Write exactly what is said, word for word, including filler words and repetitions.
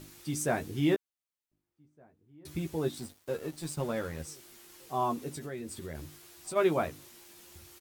Descent. He is people. It's just it's just hilarious. Um, it's a great Instagram. So anyway,